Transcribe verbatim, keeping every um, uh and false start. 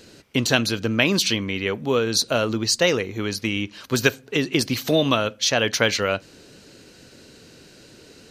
in terms of the mainstream media was uh, Louis Staley, who is the was the is, is the former Shadow Treasurer.